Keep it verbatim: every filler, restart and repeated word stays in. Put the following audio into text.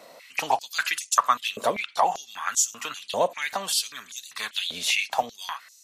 中國國家主席習近平九月九號晚上進行咗拜登上任以嚟嘅第二次通話。